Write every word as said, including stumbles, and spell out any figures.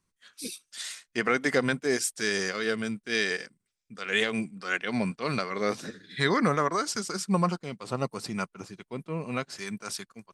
Y prácticamente, este, obviamente, dolería un, dolería un montón, la verdad. Y bueno, la verdad es, es, es nomás lo que me pasó en la cocina, pero si te cuento un accidente así como